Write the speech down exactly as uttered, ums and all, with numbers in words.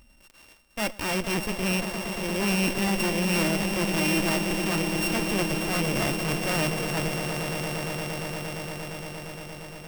But I basically re-engineered the way that from the structure of the formula to go